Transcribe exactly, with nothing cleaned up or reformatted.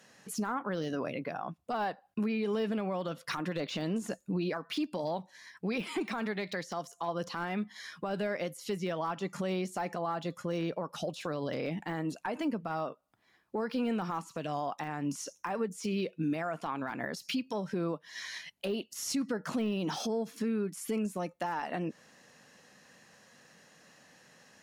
It's not really the way to go. But we live in a world of contradictions. We are people. We contradict ourselves all the time, whether it's physiologically, psychologically, or culturally. And I think about working in the hospital, and I would see marathon runners, people who ate super clean, whole foods, things like that. And